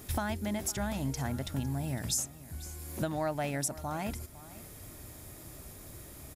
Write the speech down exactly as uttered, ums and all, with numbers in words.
five minutes drying time between layers. The more layers applied,